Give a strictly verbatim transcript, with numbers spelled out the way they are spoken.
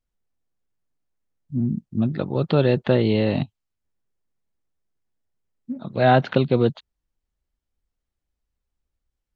हम्म, मतलब वो तो रहता ही है। अब आजकल के बच्चे